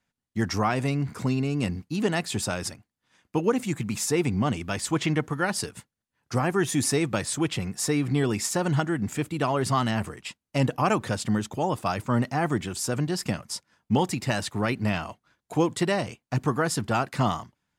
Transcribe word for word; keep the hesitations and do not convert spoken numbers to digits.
You're driving, cleaning, and even exercising. But what if you could be saving money by switching to Progressive? Drivers who save by switching save nearly seven hundred fifty dollars on average. And auto customers qualify for an average of seven discounts. Multitask right now. Quote today at Progressive dot com.